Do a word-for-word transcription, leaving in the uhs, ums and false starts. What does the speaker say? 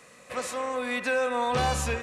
De toute façon, lui de m'enlacer.